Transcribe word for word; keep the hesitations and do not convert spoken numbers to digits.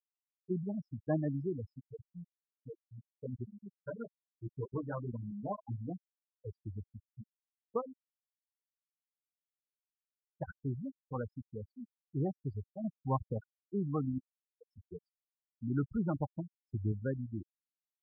Eh bien, c'est d'analyser la situation, comme je disais tout à l'heure, et de regarder dans le miroir en disant, est-ce que je suis folle, cartésien sur la situation, et est-ce que je pense pouvoir faire évoluer la situation. Mais le plus important, c'est de valider